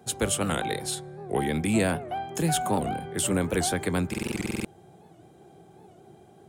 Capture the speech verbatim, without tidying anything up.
personales. Hoy en día, tres con es una empresa que mantiene